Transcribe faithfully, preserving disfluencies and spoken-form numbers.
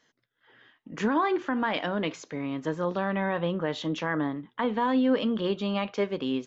Drawing from my own experience as a learner of English and German, I value engaging activities